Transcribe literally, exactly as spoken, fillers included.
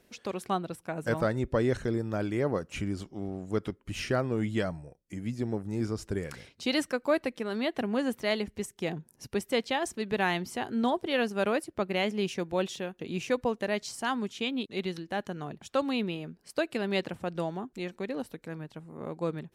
что Руслан рассказывал. Это они поехали налево через в эту песчаную яму и, видимо, в ней застряли. Через какой-то километр мы застряли в песке. Спустя час выбираемся, но при развороте погрязли еще больше. Еще полтора часа мучений и результата ноль. Что мы имеем? сто километров от дома. Я же говорила, сто километров в Гомель.